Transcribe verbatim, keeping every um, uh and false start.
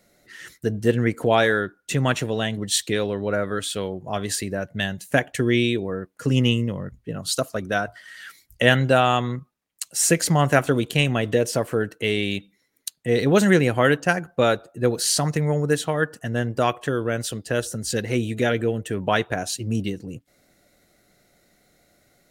that didn't require too much of a language skill or whatever. So obviously that meant factory or cleaning or, you know, stuff like that. And um, six months after we came, my dad suffered a, it wasn't really a heart attack, but there was something wrong with his heart. And then doctor ran some tests and said, hey, you got to go into a bypass immediately.